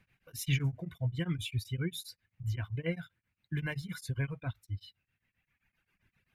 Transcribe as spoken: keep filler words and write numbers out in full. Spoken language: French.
Si je vous comprends bien, monsieur Cyrus, dit Harbert, le navire serait reparti.